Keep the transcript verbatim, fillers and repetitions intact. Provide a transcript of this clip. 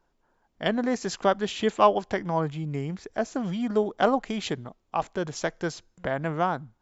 Analysts described the shift out of technology names as a reload allocation after the sector's banner run.